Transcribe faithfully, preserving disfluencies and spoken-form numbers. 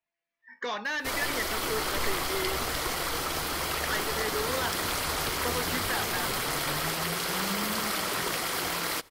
ก่อนหน้านี้ก็เห็นมันดูปกติดีใครจะไปรู้ล่ะก็ต้องคิดแบบนั้น